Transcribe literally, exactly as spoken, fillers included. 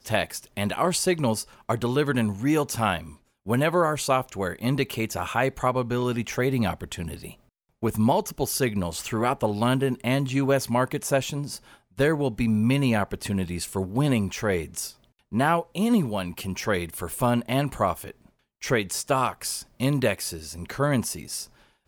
text, and our signals are delivered in real time whenever our software indicates a high probability trading opportunity. With multiple signals throughout the London and U S market sessions, there will be many opportunities for winning trades. Now anyone can trade for fun and profit. Trade stocks, indexes, and currencies.